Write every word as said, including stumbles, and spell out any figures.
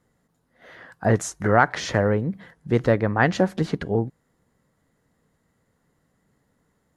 Als Drug-Sharing wird der gemeinschaftliche Drogen